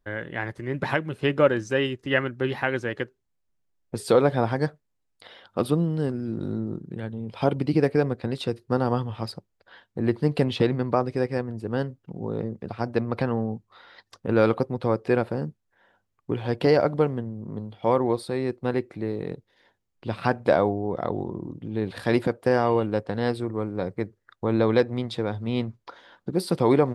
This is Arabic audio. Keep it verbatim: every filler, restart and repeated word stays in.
آه، يعني تنين بحجم فيجر ازاي تعمل بيه حاجة زي كده؟ بس اقول لك على حاجه. اظن ال... يعني الحرب دي كده كده ما كانتش هتتمنع مهما حصل. الاتنين كانوا شايلين من بعض كده كده من زمان، ولحد ما كانوا العلاقات متوتره، فاهم؟ والحكايه اكبر من من حوار وصيه ملك ل... لحد او او للخليفه بتاعه، ولا تنازل ولا كده، ولا ولاد مين شبه مين. دي قصه طويله